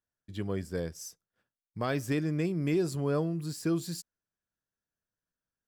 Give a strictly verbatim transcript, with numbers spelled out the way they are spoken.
de Moisés, mas ele nem mesmo é um dos seus